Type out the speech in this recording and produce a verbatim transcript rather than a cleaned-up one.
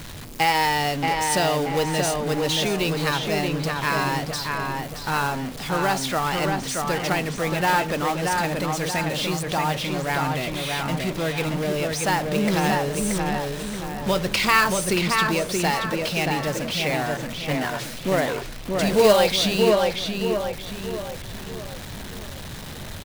And, and so when this so when the shooting when happened, the shooting happened at, at um, her um, restaurant, her and restaurant, they're trying to bring it up and all this kind of things, they're saying that she's dodging around it, and people are getting really upset because, well, the cast seems to be upset, but Candy doesn't share enough. Right. Do you feel like she?